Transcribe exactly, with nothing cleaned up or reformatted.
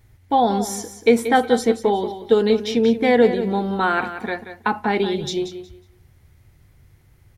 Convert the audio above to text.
Pons è stato sepolto nel cimitero di Montmartre, a Parigi.